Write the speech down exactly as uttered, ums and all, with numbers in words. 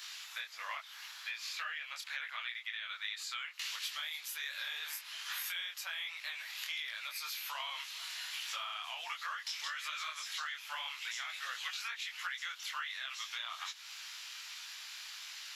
That's alright. There's three in this paddock. I need to get out of there soon, which means there is thirteen in here, and this is from the older group, whereas those other three are from the young group, which is actually pretty good. Three out of about